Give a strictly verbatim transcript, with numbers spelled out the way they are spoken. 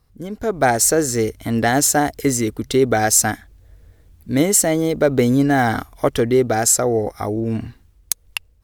Nyimpa baasa dze ndaasa edzi ekutu ebaasa. Mmeɛnsa nye ba banyin a ɔtɔ do ebaasa wɔ awo mu.